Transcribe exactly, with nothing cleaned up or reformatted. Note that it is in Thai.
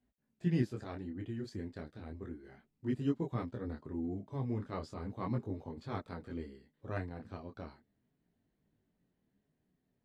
ที่นี่สถานีวิทยุเสียงจากทหารเรือวิทยุเพื่อความตระหนักรู้ข้อมูลข่าวสารความมั่นคงของชาติทางทะเลรายงานข่าวอากาศ